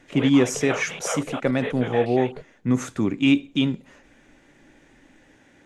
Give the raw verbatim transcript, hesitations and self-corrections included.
queria ser especificamente um robô no futuro. E, e